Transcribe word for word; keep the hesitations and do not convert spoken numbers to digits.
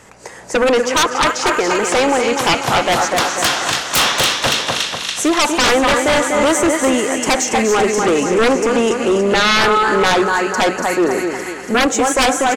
So we're going to chop our chicken the same way we chop our vegetables. See how fine this is? This is the texture you want it to be. You want it to be a non-knife type of food. Once you slice it,